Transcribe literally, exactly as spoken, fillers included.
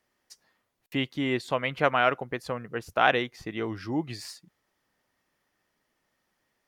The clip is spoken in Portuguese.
fique somente a maior competição universitária, aí, que seria o JUGS,